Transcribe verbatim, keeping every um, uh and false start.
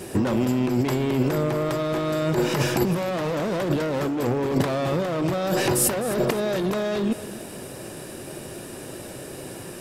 నమ్మినా వారముగా సకల